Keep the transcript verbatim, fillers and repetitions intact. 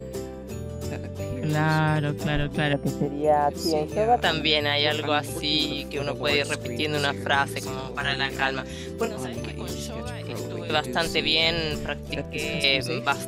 Claro, claro, claro, que sería, sí, en yoga también hay algo así, que uno puede ir repitiendo una frase como para la calma. Bueno, sabes que con yoga estuve bastante bien, practiqué bastante.